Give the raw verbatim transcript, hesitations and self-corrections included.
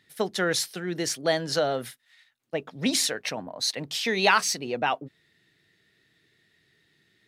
filters through this lens of like research almost and curiosity about